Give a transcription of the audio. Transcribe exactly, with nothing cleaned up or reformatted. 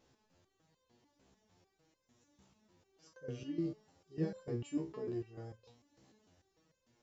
Скажи, я хочу полежать.